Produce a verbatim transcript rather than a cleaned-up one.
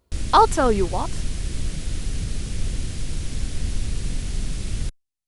I'll tell you what.